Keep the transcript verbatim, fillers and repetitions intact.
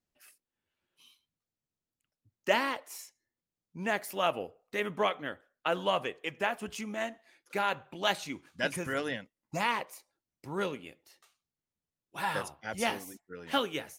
That's next level. David Bruckner, I love it. If that's what you meant, God bless you. That's brilliant. That's brilliant. Wow. That's absolutely yes. brilliant. Hell yes.